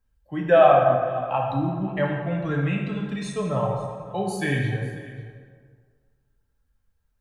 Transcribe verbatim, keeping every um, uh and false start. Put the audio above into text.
Cuidado! Adubo é um complemento nutricional, ou seja,